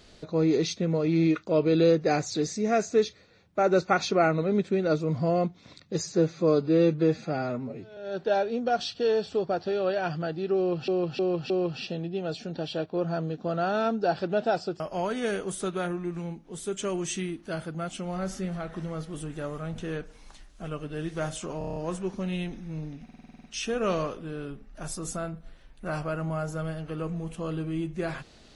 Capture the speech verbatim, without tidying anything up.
شبکه‌های اجتماعی قابل دسترسی هستش. بعد از پخش برنامه میتونید از اونها استفاده بفرمایید. در این بخش که صحبت‌های آقای احمدی رو شنیدیم، ازشون تشکر هم میکنم. در خدمت اساتید آقای استاد بحرالعلوم، استاد چاوشی، در خدمت شما هستیم. هر کدوم از بزرگواران که علاقه دارید بحث رو آغاز بکنیم. چرا اساساً رهبر معظم انقلاب مطالبه ده